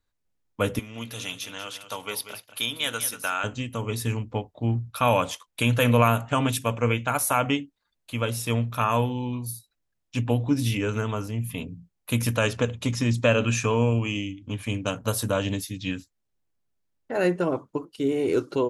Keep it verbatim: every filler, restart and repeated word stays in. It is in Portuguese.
Vai ter muita gente, né? Eu acho que talvez para quem é da cidade, talvez seja um pouco caótico. Quem tá indo lá realmente para aproveitar sabe que vai ser um caos de poucos dias, né? Mas enfim. O que que você tá, esper- o que que você espera do show e, enfim, da, da cidade nesses dias? Cara, então, é porque eu tô